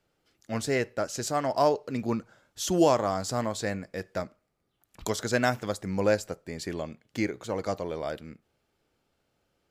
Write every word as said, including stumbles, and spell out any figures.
on se, että se sano, au, niin kuin suoraan sano sen, että koska se nähtävästi molestattiin silloin, kun se oli katolilainen